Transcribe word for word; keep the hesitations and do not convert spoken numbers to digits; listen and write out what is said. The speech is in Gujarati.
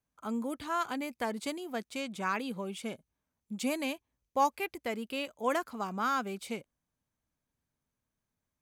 અંગૂઠા અને તર્જની વચ્ચે જાળી હોય છે, જેને 'પોકેટ' તરીકે ઓળખવામાં આવે છે.